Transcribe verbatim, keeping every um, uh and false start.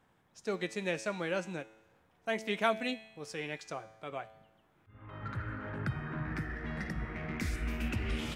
Still gets in there somewhere, doesn't it? Thanks for your company. We'll see you next time. Bye-bye.